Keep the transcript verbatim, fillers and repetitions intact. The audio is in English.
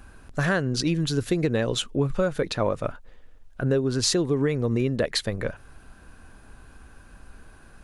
The hands, even to the fingernails, were perfect, however, and there was a silver ring on the index finger.